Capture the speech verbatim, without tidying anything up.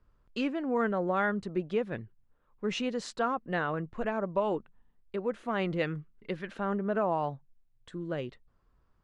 Even were an alarm to be given, were she to stop now and put out a boat, it would find him, if it found him at all, too late.